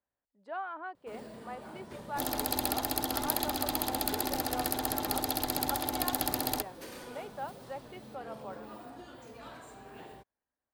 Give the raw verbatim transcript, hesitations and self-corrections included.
जँ अहाँके मैथिली सिखबाक अछि तऽ अहाँ अपने आप सीख जायब, नहि तऽ प्रैक्टिस करऽ पड़त।